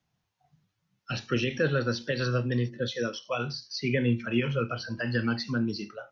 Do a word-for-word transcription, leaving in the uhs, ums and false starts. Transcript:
Els projectes les despeses d'administració dels quals siguen inferiors al percentatge màxim admissible.